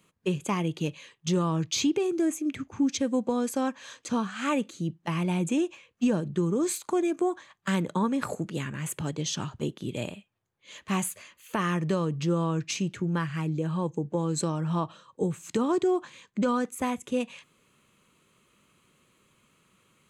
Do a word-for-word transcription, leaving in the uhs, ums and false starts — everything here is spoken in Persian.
بهتره که جارچی بندازیم تو کوچه و بازار تا هر کی بلده بیاد درست کنه و انعام خوبی هم از پادشاه بگیره. پس فردا جارچی تو محله ها و بازارها افتاد و داد زد که